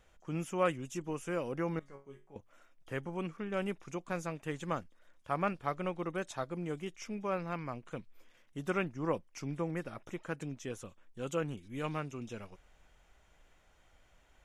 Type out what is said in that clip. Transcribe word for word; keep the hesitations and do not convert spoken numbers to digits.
군수와 유지보수에 어려움을 겪고 있고 대부분 훈련이 부족한 상태이지만 다만 바그너 그룹의 자금력이 충분한 만큼 이들은 유럽, 중동 및 아프리카 등지에서 여전히 위험한 존재라고